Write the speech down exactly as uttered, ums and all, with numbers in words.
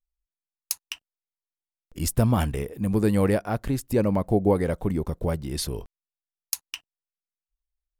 Easter Monday nĩ mũthenya ũrĩa akristiano makũngũagĩra kũriũka kwa Jesũ.